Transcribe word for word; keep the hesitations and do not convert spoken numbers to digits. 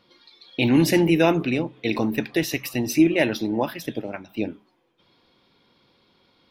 En un sentido amplio, el concepto es extensible a los lenguajes de programación.